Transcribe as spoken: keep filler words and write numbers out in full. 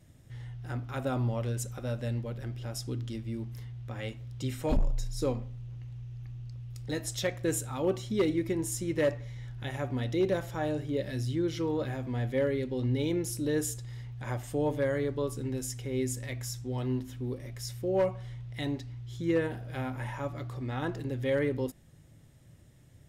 um, other models other than what M Plus would give you by default. So let's check this out. Here you can see that I have my data file here as usual. I have my variable names list. I have four variables in this case, x one through x four, and here uh, I have a command in the variable